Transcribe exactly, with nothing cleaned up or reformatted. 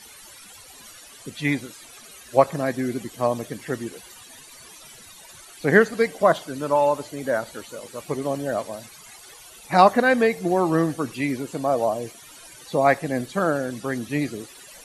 But Jesus, what can I do to become a contributor? So here's the big question that all of us need to ask ourselves. I'll put it on your outline. How can I make more room for Jesus in my life so I can in turn bring Jesus